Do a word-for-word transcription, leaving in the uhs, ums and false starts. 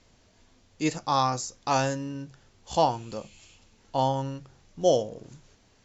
It has an hand on mouth.